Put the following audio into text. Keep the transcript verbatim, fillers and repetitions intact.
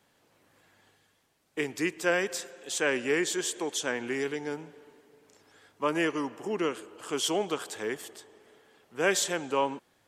In die tijd zei Jezus tot zijn leerlingen: wanneer uw broeder gezondigd heeft, wijs hem dan